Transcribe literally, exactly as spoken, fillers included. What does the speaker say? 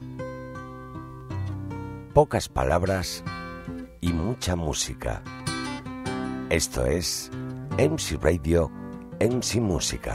Pocas palabras y mucha música. Esto es M C Radio, M C Música.